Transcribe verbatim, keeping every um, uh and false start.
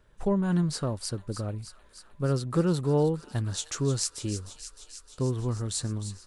"Poor man himself," said Bagari, "but as good as gold and as true as steel." Those were her similes.